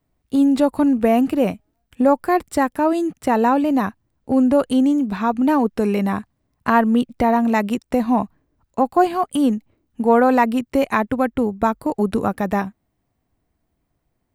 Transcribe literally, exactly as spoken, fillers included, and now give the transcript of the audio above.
ᱤᱧ ᱡᱚᱠᱷᱚᱱ ᱵᱮᱝᱠ ᱨᱮ ᱞᱚᱠᱟᱨ ᱪᱟᱠᱟᱣ ᱤᱧ ᱪᱟᱞᱟᱣ ᱞᱮᱱᱟ ᱩᱱᱫᱚ ᱤᱧᱤᱧ ᱵᱷᱟᱵᱽᱱᱟ ᱩᱛᱟᱹᱨ ᱞᱮᱱᱟ ᱟᱨ ᱢᱤᱫ ᱴᱟᱲᱟᱝ ᱞᱟᱹᱜᱤᱫ ᱛᱮᱦᱚᱸ ᱚᱠᱚᱭ ᱦᱚᱸ ᱤᱧ ᱜᱚᱲᱚ ᱞᱟᱹᱜᱤᱫ ᱛᱮ ᱟᱴᱩᱯᱟᱹᱴᱩ ᱵᱟᱠᱚ ᱩᱫᱩᱜ ᱟᱠᱟᱫᱟ ᱾